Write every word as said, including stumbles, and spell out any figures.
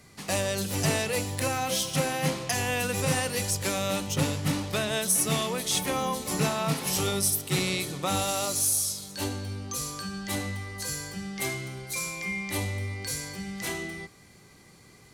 Elf Eryk klaszcze, elf Eryk skacze, wesołych świąt dla wszystkich was.